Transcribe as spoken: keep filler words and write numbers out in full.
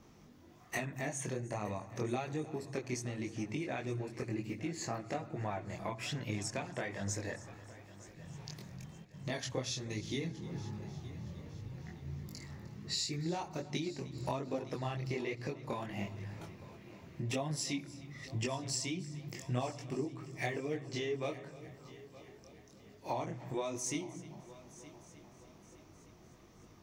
M S Randhawa. तो लाजो पुस्तक किसने लिखी थी? लाजो पुस्तक लिखी थी शांता कुमार ने। ऑप्शन ए इसका राइट आंसर है। नेक्स्ट क्वेश्चन देखिए, शिमला अतीत और वर्तमान के लेखक कौन हैं? John C John C Northbrook, Edward जे बक और वाल्सी